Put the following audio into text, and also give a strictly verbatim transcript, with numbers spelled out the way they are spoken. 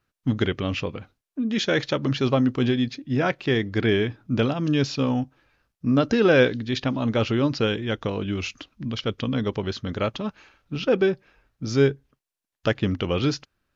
w gry planszowe. Dzisiaj chciałbym się z Wami podzielić, jakie gry dla mnie są na tyle gdzieś tam angażujące jako już doświadczonego, powiedzmy, gracza, żeby z takim towarzystwem